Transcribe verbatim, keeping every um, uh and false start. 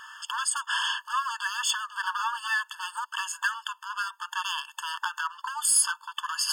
Iš tiesų, nu laidoje šiandien dalyvauja dviejų prezidentų buvę patarėjai. Tai Adamkaus kultūros